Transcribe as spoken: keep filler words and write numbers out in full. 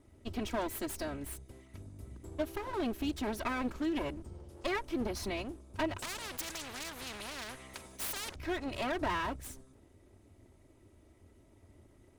control systems. The following features are included: air conditioning, an auto-dimming rearview mirror, side curtain airbags,